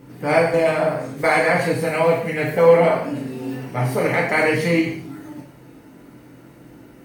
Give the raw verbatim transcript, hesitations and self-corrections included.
بعد بعد عشر سنوات من الثورة ما حصل حتى على شيء.